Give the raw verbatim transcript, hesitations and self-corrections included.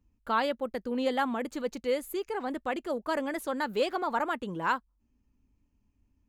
காயப்போட்ட துணியெல்லாம் மடிச்சு வச்சுட்டு, சீக்கிரம் வந்து படிக்க உக்காருங்கன்னு சொன்னா வேகமா வரமாட்டீங்களா?